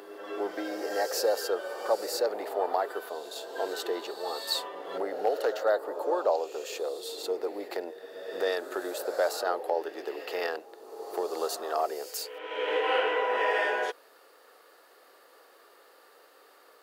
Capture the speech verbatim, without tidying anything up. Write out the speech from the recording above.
will be in excess of probably seventy-four microphones on the stage at once. We multi-track record all of those shows so that we can then produce the best sound quality that we can for the listening audience.